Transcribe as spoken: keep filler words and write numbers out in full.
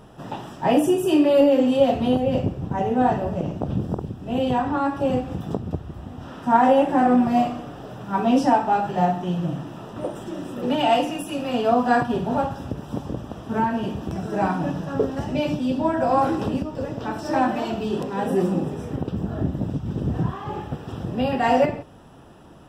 ICC मेरे लिए मेरे परिवार है। मैं यहाँ के कार्यक्रम में हमेशा भाग लेती हूँ। मैं आईसीसी में योगा की बहुत पुरानी छात्रा हूँ। मैं कीबोर्ड और गीत कक्षा में भी हाजिर हूँ। मैं डायरेक्ट